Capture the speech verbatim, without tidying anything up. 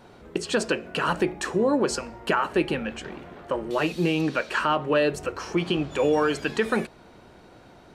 It's just a Gothic tour with some Gothic imagery. The lightning, the cobwebs, the creaking doors, the different